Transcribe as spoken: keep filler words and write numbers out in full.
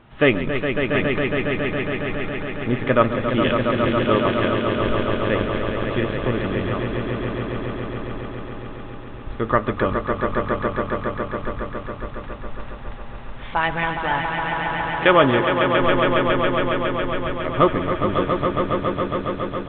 Think. Niska dansa fria. Let's go grab the gun. Five rounds left. Go on, you. I'm hoping.